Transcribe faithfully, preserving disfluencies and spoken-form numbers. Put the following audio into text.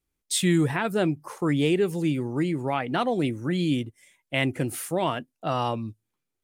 to have them creatively rewrite, not only read and confront um,